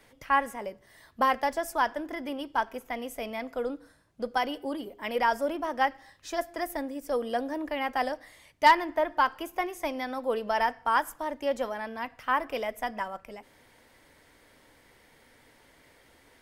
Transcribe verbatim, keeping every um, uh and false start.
ठार झालेत। भारताच्या स्वातंत्र्य दिनी पाकिस्तानी सैन्यांकडून दुपारी उरी आणि राजौरी भागात शस्त्रसंधीचे उल्लंघन करण्यात आलं। त्यानंतर पाकिस्तानी सैन्यानं गोळीबारात पाच भारतीय जवानांना ठार केल्याचा दावा केलाय।